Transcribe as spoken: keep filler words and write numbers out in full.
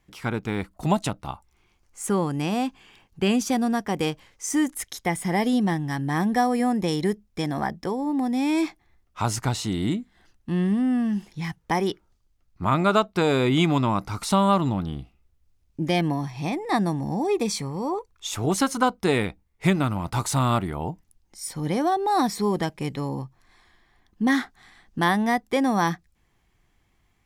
聞かれて困っちゃった。そうね。電車の中でスーツ着たサラリーマンが漫画を読んでいるってのはどうもね。恥ずかしい？うーん、やっぱり。漫画だっていいものはたくさんあるのに。でも変なのも多いでしょ？小説だって変なのはたくさんあるよ。それはまあそうだけど、まあ漫画ってのは